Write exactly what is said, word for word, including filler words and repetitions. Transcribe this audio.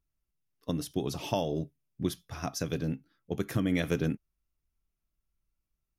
on the sport as a whole was perhaps evident or becoming evident.